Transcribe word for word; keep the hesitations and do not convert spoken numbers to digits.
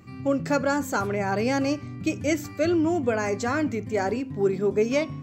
ਹੁਣ ਖਬਰਾਂ ਸਾਹਮਣੇ ਆ ਰਹੀਆਂ ਨੇ ਕਿ ਇਸ ਫਿਲਮ ਨੂੰ ਬਣਾਏ ਜਾਣ ਦੀ ਤਿਆਰੀ ਪੂਰੀ ਹੋ ਗਈ ਹੈ